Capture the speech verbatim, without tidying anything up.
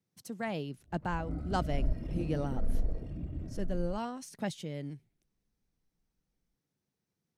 to rave about loving who you love. So the last question